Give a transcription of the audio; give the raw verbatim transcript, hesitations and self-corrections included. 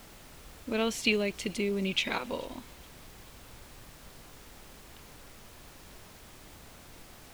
What else do you like to do when you travel?